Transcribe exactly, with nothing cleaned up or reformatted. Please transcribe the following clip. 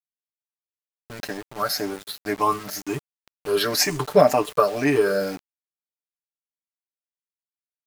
Ok, ouais, c'est des bonnes idées. Euh, J'ai aussi beaucoup entendu parler euh,